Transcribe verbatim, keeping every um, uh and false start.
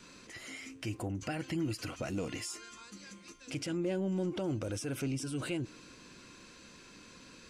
que comparten nuestros valores, que chambean un montón para hacer feliz a su gente.